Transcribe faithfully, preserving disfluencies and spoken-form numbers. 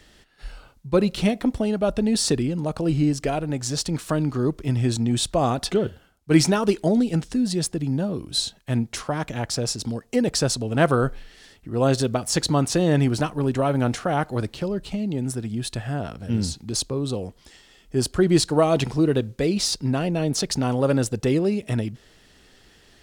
But he can't complain about the new city, and luckily he's got an existing friend group in his new spot. Good. But he's now the only enthusiast that he knows, and track access is more inaccessible than ever. He realized that about six months in, he was not really driving on track or the killer canyons that he used to have at mm. his disposal. His previous garage included a base nine nine six nine eleven as the daily and a